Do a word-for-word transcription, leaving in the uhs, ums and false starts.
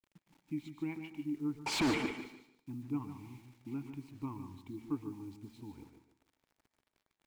He scratched the earth's surface, and dying, left his bones to fertilize the soil.